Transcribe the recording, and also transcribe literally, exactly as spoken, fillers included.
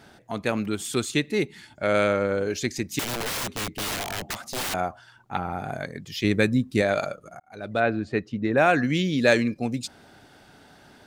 en termes de société. Euh, je sais que c'est Thierry qui, qui est en partie à, à, chez Evadic qui est à, à la base de cette idée-là. Lui, il a une conviction